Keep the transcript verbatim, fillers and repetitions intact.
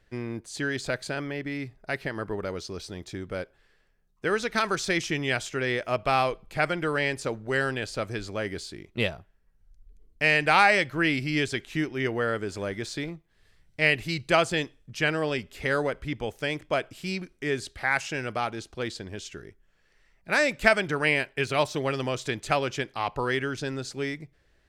mm, Sirius X M maybe. I can't remember what I was listening to, but there was a conversation yesterday about Kevin Durant's awareness of his legacy. Yeah. And I agree he is acutely aware of his legacy, and he doesn't generally care what people think, but he is passionate about his place in history. And I think Kevin Durant is also one of the most intelligent operators in this league.